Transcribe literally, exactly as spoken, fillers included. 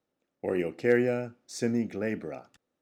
Oriocaria semiglabra.